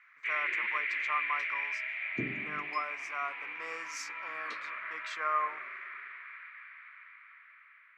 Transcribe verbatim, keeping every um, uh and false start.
Uh, Triple H and Shawn Michaels. There was uh, The Miz and Big Show.